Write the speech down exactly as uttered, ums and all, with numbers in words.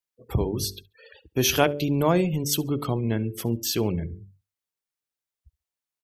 Post beschreibt die neu hinzugekommenen Funktionen.